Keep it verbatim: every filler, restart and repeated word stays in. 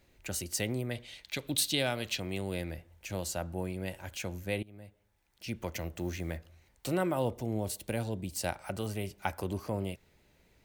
Čo si ceníme, čo uctievame, čo milujeme, čoho sa bojíme a čo veríme, či po čom túžime. To nám malo pomôcť prehlbiť sa a dozrieť ako duchovne,